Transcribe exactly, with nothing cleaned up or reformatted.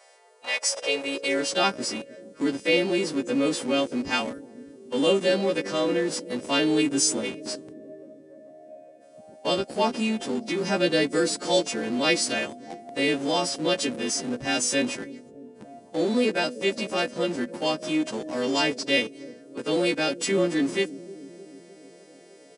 Next came the aristocracy, who were the families with the most wealth and power. Below them were the commoners, and finally the slaves. While the Kwakiutl do have a diverse culture and lifestyle, they have lost much of this in the past century. Only about fifty-five hundred Kwakiutl are alive today, with only about two hundred fifty